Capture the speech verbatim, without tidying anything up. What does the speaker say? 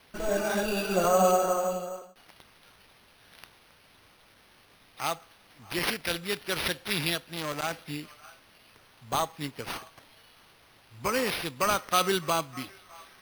आप जैसी तरबियत कर सकती हैं अपनी औलाद की, बाप नहीं कर सकते। बड़े से बड़ा काबिल बाप भी